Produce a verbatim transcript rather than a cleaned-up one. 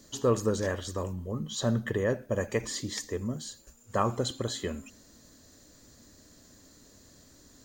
Molts dels deserts del món s'han creat per aquests sistemes d'altes pressions.